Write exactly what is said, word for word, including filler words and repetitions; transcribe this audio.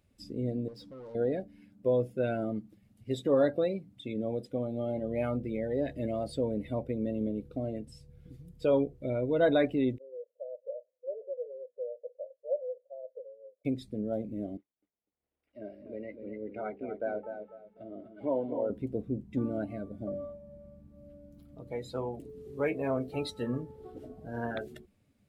in this whole area, both um, historically, so you know what's going on around the area, and also in helping many, many clients. Mm-hmm. So uh, what I'd like you to do is talk a little bit of the historical part. What is happening in Kingston right now? Uh, when, it, when you were talking about uh, home or people who do not have a home. Okay, so right now in Kingston, uh,